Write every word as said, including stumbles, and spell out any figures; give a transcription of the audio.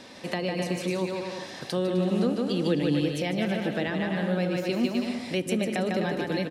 que sufrió todo el mundo y bueno, y este año recuperamos una nueva edición de este mercado temático.